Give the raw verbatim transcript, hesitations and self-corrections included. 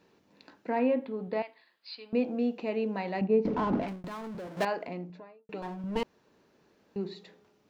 Prior to that, she made me carry my luggage up and down the belt and trying to make me used.